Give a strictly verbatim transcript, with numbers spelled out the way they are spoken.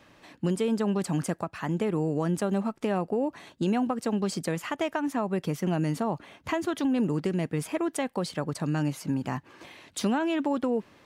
문재인 정부 정책과 반대로 원전을 확대하고 이명박 정부 시절 사대강 사업을 계승하면서 탄소 중립 로드맵을 새로 짤 것이라고 전망했습니다. 중앙일보도